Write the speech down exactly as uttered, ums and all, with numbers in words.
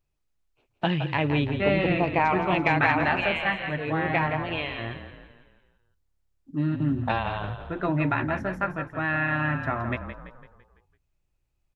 Ơi, ai quy thì cũng cũng cao Ok, cao cuối lắm mấy, cùng thì cao cao bạn lắm đã xuất nghe, sắc vượt quy cũng cao lắm qua. mấy nghe. Ừ. À, Cuối cùng thì bạn đã xuất sắc vượt qua trò